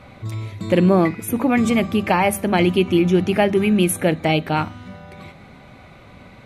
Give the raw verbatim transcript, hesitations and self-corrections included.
तर मग सुख म्हणजे नक्की काय असतं मालिकेतील ज्योतिकाला तुम्ही मिस करताय का?